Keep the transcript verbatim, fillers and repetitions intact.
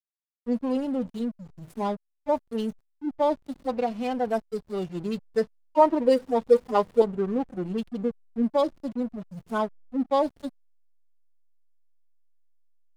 incluindo de imposição, cofins, imposto sobre a renda das pessoas jurídicas, contribuição social sobre o lucro líquido, imposto de importação, imposto